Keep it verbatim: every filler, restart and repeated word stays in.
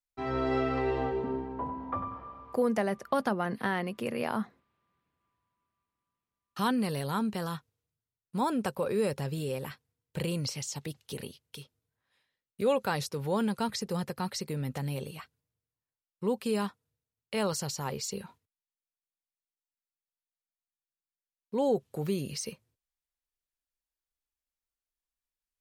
Kuuntelet Otavan äänikirjaa. Hannele Lampela, Montako yötä vielä, prinsessa Pikkiriikki. Julkaistu vuonna kaksituhattakaksikymmentäneljä. Lukija Elsa Saisio. Luukku viisi.